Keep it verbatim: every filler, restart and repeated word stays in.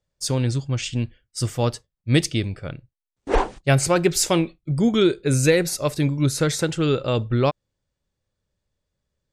den Suchmaschinen sofort mitgeben können. Ja, und zwar gibt es von Google selbst auf dem Google Search Central äh, Blog